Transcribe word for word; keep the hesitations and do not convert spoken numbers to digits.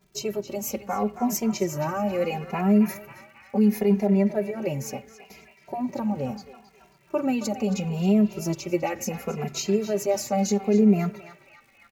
objetivo principal conscientizar e orientar o enfrentamento à violência contra a mulher, por meio de atendimentos, atividades informativas e ações de acolhimento,